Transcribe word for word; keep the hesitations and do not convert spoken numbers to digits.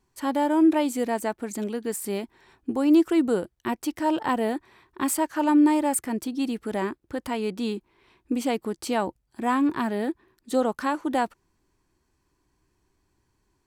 सादारन रायजो राजाफोरजों लोगोसे बयनिख्रुइबो आथिखाल आरो आसा खालामनाय राजखान्थिगिरिफोरा फोथायो दि बिसायख'थियाव रां आरो जर'खा हुदाफोरनि